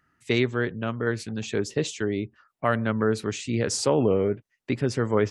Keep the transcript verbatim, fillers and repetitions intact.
favorite numbers in the show's history are numbers where she has soloed because her voice